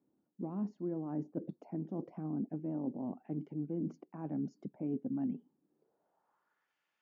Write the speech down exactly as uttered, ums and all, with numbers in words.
Ross realized the potential talent available and convinced Adams to pay the money.